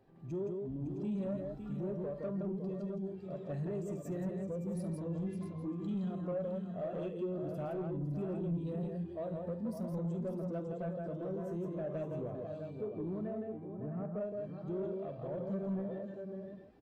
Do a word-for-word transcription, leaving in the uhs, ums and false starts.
जो मूर्ति है वो गौतम बुद्ध के जो पहले शिष्य हैं पद्म संभव उनकी यहाँ पर एक विशाल मूर्ति लगी हुई है और पद्म संभव जी का मतलब होता है कमल से पैदा हुआ। तो उन्होंने यहाँ पर जो बौद्ध धर्म है